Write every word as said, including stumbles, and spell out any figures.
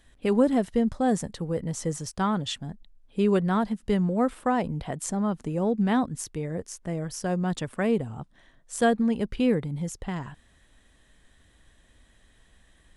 It would have been pleasant to witness his astonishment. He would not have been more frightened had some of the old mountain spirits they are so much afraid of suddenly appeared in his path.